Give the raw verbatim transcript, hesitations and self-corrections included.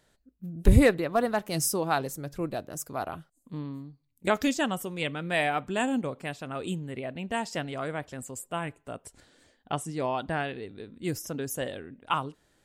behövde jag, var den verkligen så härlig som jag trodde att den skulle vara? Mm. Jag kan ju känna så mer med möbler ändå, kan jag känna, och inredning. Där känner jag ju verkligen så starkt att, alltså ja, där, just som du säger, allt.